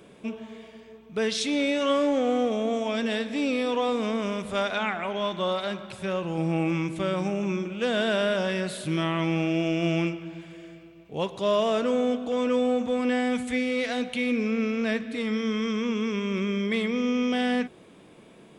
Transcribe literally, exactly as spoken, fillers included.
بشيرا ونذيرا فأعرض أكثرهم فهم لا يسمعون وقالوا قلوبنا في أكنة